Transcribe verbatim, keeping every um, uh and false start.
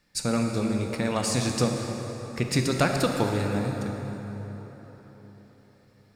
smerom k Dominike, vlastne, že to, keď si to takto povieme, tak